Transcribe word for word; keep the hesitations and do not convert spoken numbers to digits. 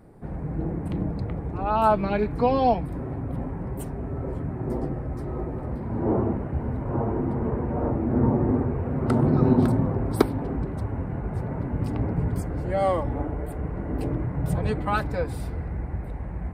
Ah, maricón. Yo, I need practice.